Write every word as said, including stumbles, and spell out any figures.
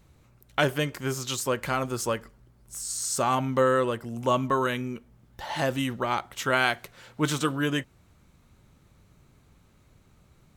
I think this is just like kind of this like somber, like lumbering, heavy rock track, which is a really